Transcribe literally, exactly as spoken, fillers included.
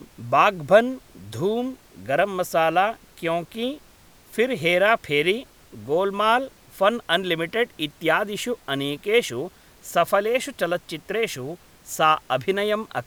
बाघबन्, धूम्, गरम् मसाला, क्योंकि, फिर हेरा फेरी, गोल्माल्, फन् अनलिमिटेड् इत्यादिषु अनेकेषु सफलेषु चलच्चित्रेषु सा अभिनयम् अकरोत्।